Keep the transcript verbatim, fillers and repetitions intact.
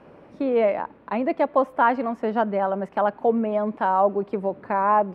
que, ainda que a postagem não seja dela, mas que ela comenta algo equivocado,